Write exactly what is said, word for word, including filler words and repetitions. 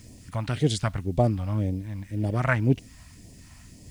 El contagio se está preocupando, ¿no? En, en, en Navarra hay mucho.